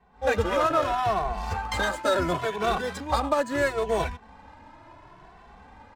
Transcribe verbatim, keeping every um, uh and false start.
미안하다. 제 스타일로. 반바지에 요거.